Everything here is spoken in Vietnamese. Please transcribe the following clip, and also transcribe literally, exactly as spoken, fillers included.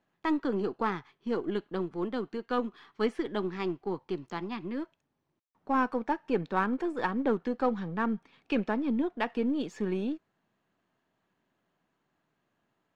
tăng cường hiệu quả, hiệu lực đồng vốn đầu tư công với sự đồng hành của Kiểm toán Nhà nước. Qua công tác kiểm toán các dự án đầu tư công hàng năm, Kiểm toán Nhà nước đã kiến nghị xử lý